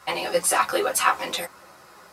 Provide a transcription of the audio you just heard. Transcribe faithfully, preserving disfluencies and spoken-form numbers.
of exactly what's happened to her.